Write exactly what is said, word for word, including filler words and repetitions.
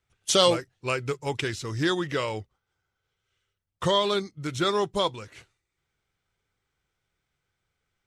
So, like, like the, okay, so here we go. Carlin, the general public,